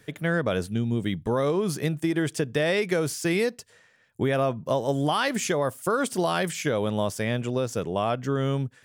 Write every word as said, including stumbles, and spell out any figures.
Eichner about his new movie Bros in theaters today. Go see it. We had a, a, a live show, our first live show in Los Angeles at Lodge Room.